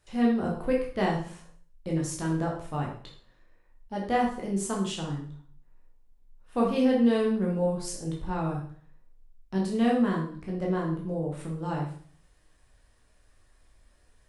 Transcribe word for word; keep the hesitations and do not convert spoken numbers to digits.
him a quick death in a stand-up fight, a death in sunshine. For he had known remorse and power, and no man can demand more from life.